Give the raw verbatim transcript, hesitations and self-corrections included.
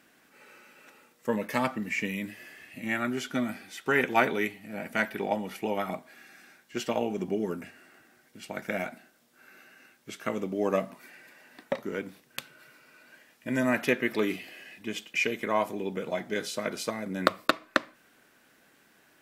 from a copy machine, and I'm just going to spray it lightly. In fact, it'll almost flow out just all over the board, just like that. Just cover the board up good, and then I typically just shake it off a little bit like this, side to side, and then